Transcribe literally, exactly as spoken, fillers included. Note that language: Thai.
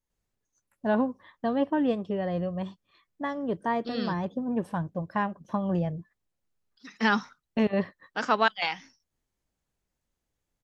แล้วแล้วไม่เข้าเรียนคืออะไรรู้ไหมนั่งอยู่ใต้ต้นไม้อืมที่มันอยู่ฝั่งตรงข้ามกับห้องเรียนเอาเออแล้วเขาว่าไง